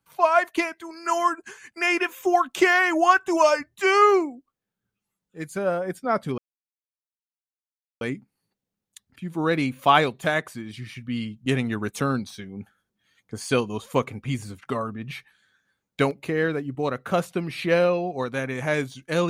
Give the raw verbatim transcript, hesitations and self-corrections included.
five can't do nor native four K. What do I do? It's uh, it's not too late. If you've already filed taxes, you should be getting your return soon. Because still, those fucking pieces of garbage don't care that you bought a custom shell or that it has L